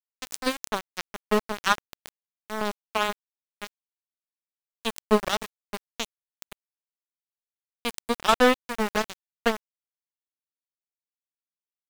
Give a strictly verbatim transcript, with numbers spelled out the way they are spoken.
others